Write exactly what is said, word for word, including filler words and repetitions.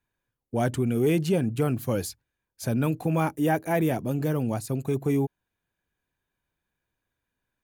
wato Norwegian John Force, sannan kuma ya ƙare a ɓangaren wasan kwaikwayo